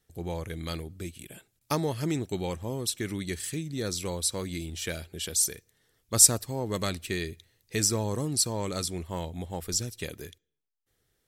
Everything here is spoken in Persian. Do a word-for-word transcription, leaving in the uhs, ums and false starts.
غبار منو بگیرن. اما همین غبار هاست که روی خیلی از رازهای این شهر نشسته و صدها و بلکه هزاران سال از اونها محافظت کرده.